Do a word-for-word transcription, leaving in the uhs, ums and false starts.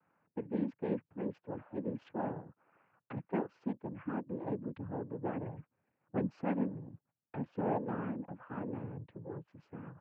But these gave place to a heavy swell. I felt sick and hardly able to hold the rudder, when suddenly I saw a line of high land towards the south.